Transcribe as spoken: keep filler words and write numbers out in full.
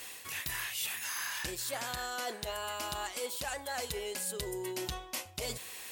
Ishana, Ishana Yesu.